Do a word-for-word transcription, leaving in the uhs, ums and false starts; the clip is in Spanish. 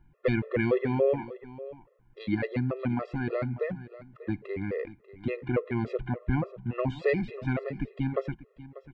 pero creo yo, y ya yéndome más adelante, de que quién creo que va a ser campeón, no sé sinceramente quién va a ser, quién va a ser